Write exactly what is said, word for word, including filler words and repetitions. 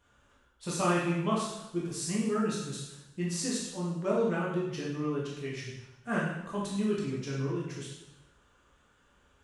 Society must, with the same earnestness, insist on well-rounded general education and continuity of general interest.